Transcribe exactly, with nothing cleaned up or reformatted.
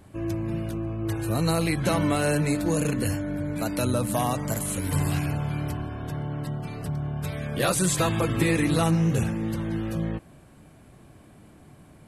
Van al die damme in die oorde wat hulle water verloor. Ja, so stap ek deur die lande